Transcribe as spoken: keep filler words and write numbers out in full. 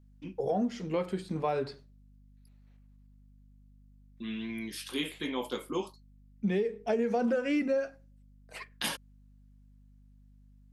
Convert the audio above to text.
Orange und läuft durch den Wald. Hm, Sträfling auf der Flucht. Nee, eine Mandarine.